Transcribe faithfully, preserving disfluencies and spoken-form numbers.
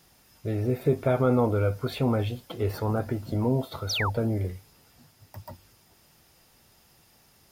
Les effets permanents de la potion magique et son appétit monstre sont annulés.